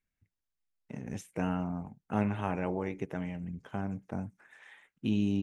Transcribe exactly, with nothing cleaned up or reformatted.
Está Anne Hathaway, que también me encanta. Y